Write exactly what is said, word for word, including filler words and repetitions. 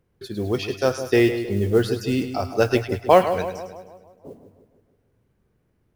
to the Wichita State University Athletic Department.